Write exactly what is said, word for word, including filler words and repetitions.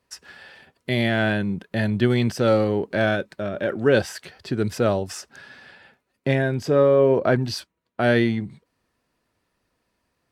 and and doing so at uh, at risk to themselves. And so I'm just I